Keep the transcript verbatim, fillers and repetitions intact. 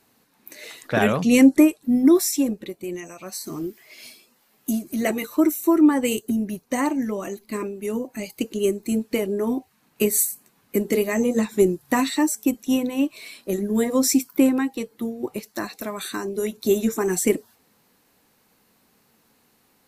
Claro. Pero el cliente no siempre tiene la razón. Y la mejor forma de invitarlo al cambio a este cliente interno es entregarle las ventajas que tiene el nuevo sistema que tú estás trabajando y que ellos van a hacer